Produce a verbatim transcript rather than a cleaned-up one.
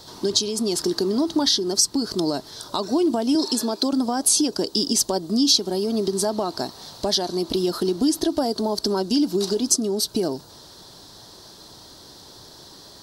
Но через несколько минут машина вспыхнула. Огонь валил из моторного отсека и из-под днища в районе бензобака. Пожарные приехали быстро, поэтому автомобиль выгореть не успел.